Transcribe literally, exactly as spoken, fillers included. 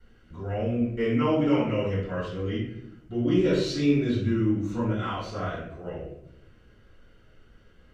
grown, and no, we don't know him personally, but we have seen this dude from the outside grow.